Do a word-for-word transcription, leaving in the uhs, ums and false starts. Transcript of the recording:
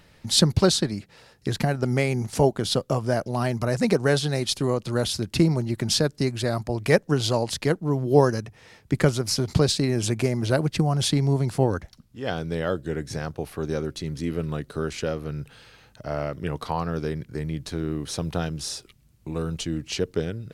Simplicity is kind of the main focus of that line, but I think it resonates throughout the rest of the team when you can set the example, get results, get rewarded because of simplicity as a game. Is that what you want to see moving forward? Yeah, and they are a good example for the other teams, even like Kurashev and uh, you know Connor. They they need to sometimes learn to chip in